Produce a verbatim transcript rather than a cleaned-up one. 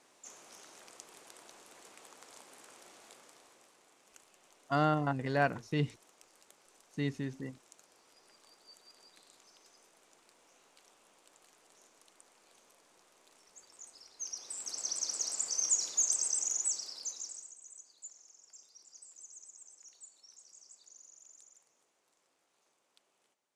Ah, claro, sí, sí, sí, sí.